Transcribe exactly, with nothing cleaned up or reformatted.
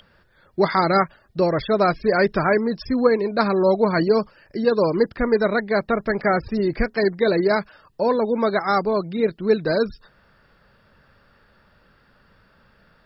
waxaana doorashadaasi ay tahay mid si weyn indhaha loogu hayo iyadoo mid ka mida ragga tartankaasi ka qaybgelaya oo lagu magacaabo Geert Wilders